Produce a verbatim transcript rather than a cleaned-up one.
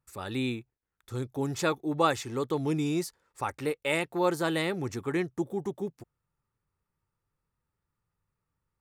फालीं, थंय कोनशाक उबो आशिल्लो तो मनीस फाटलें एक वर जालें म्हजेकडेन टुकूटुकू पळयत रावलो.